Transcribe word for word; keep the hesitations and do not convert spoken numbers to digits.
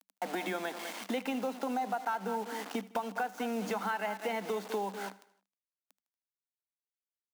Video में। लेकिन दोस्तों मैं बता दूं कि पंकज सिंह जहां रहते हैं दोस्तों